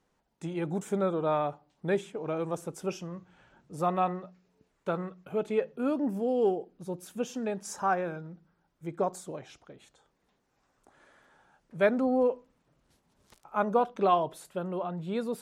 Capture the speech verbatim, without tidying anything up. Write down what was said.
die ihr gut findet oder nicht oder irgendwas dazwischen, sondern dann hört ihr irgendwo so zwischen den Zeilen, wie Gott zu euch spricht. Wenn du an Gott glaubst, wenn du an Jesus